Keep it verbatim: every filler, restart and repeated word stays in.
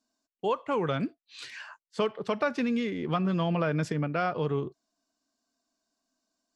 போட்டவுடன் சொட்டாச்சினிங்கி வந்து நார்மலா என்ன செய்யும்டா ஒரு